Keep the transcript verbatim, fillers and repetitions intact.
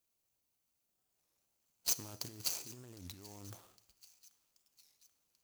смотреть фильм легион